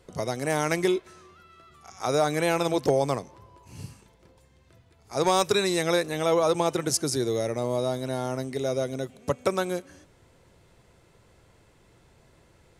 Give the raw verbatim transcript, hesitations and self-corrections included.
അപ്പം അതങ്ങനെയാണെങ്കിൽ അത് അങ്ങനെയാണ് നമുക്ക് തോന്നണം. അത് മാത്രമേ ഞങ്ങൾ ഞങ്ങൾ അത് മാത്രം ഡിസ്കസ് ചെയ്തു. കാരണം അതങ്ങനെ ആണെങ്കിൽ അതങ്ങനെ പെട്ടെന്ന് അങ്ങ്